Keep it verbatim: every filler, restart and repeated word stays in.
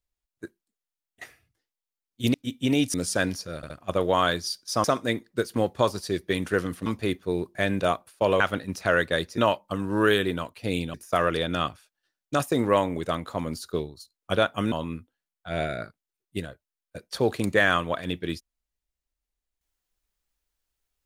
you need, you need in the center. Otherwise, something that's more positive being driven from people end up follow, haven't interrogated. Not, I'm really not keen on thoroughly enough. Nothing wrong with uncommon schools. I don't, I'm not on, uh, you know, talking down what anybody's